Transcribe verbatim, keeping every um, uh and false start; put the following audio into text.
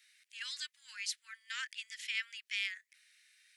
The older boys were not in the family band.